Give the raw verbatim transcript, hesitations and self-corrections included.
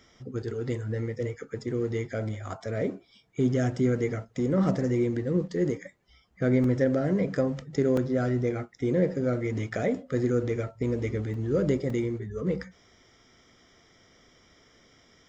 ප්‍රතිරෝධය එනවා. දැන් මෙතන එක ප්‍රතිරෝධය එකගේ හතරයි. ඒ જાතියව දෙකක් තියෙනවා. හතර දෙකෙන් බෙදමු උත්තරේ දෙකයි. ඒ වගේම මෙතන බලන්න එකම ප්‍රතිරෝධ જાති දෙකක් තියෙනවා. එකකගේ දෙකයි. ප්‍රතිරෝධ දෙකක් තියෙන දෙක බෙදුවා. දෙක දෙකෙන් බෙදුවම එකයි.